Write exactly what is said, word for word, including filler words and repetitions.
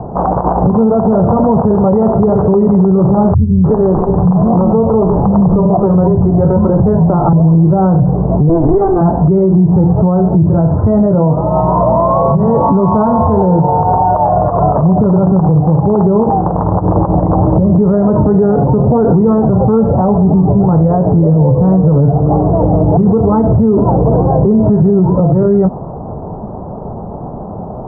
Muchas gracias, somos el Mariachi Arcoíris de Los Ángeles. Nosotros somos el mariachi que representa a la unidad lesbiana, gay, bisexual y transgénero de Los Ángeles. Muchas gracias por su apoyo. Thank you very much for your support. We are the first L G B T mariachi in Los Angeles. We would like to introduce a very